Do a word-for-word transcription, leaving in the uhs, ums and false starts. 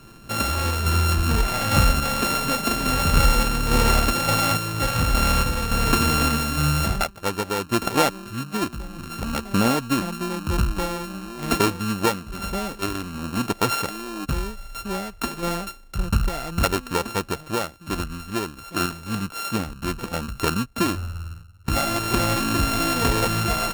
Travailler rapide, maintenant de vivant et nous de recherche. Avec leur répertoire télévisuel et d'édition de grande qualité.